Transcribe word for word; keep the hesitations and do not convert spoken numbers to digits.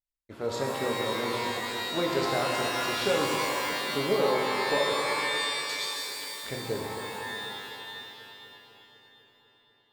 For a century organisation, we just have to, to show the world what it can do.